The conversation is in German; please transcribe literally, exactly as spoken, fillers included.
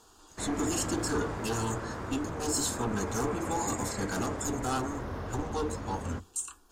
So berichtete er regelmäßig von der Derby-Woche auf der Galopprennbahn Hamburg-Horn.